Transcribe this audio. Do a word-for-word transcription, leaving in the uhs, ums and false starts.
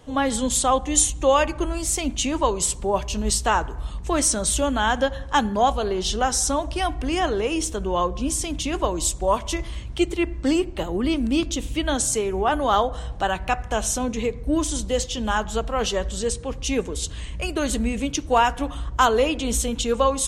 Mais um salto histórico no incentivo ao esporte no estado. Foi sancionada a nova legislação que amplia a lei estadual de incentivo ao esporte, que triplica o limite financeiro anual para a captação de recursos destinados a projetos esportivos. Em dois mil e vinte e quatro, a lei de incentivo ao esporte